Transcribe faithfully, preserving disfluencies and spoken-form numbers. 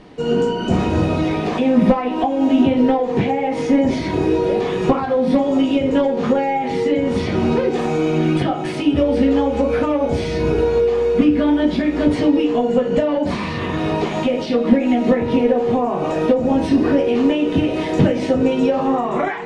Invite only and no passes. Bottles only and no glasses. Tuxedos and overcoats. We gonna drink until we overdose. Get your green and break it apart. The ones who couldn't make it, place them in your heart.